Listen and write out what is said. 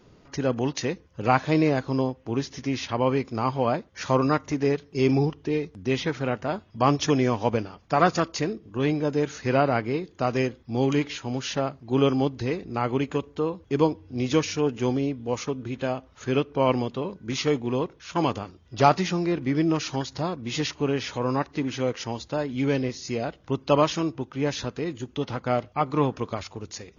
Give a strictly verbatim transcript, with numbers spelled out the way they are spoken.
শরণার্থীরা বলছে রাখাইনে এখনো পরিস্থিতি স্বাভাবিক না হওয়ায় শরণার্থীদের এই মুহূর্তে দেশে ফেরাটা বাঞ্ছনীয় হবে না। তারা চাচ্ছেন রোহিঙ্গাদের ফেরার আগে তাদের মৌলিক সমস্যাগুলোর মধ্যে নাগরিকত্ব এবং নিজস্ব জমি বসত ভিটা ফেরত পাওয়ার মতো বিষয়গুলোর সমাধান। জাতিসংঘের বিভিন্ন সংস্থা, বিশেষ করে শরণার্থী বিষয়ক সংস্থা ইউএনএইচসিআর প্রত্যাবাসন প্রক্রিয়ার সাথে যুক্ত থাকার আগ্রহ প্রকাশ করেছে।